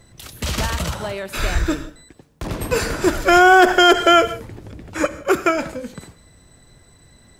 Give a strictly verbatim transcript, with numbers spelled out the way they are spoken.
Last player standing.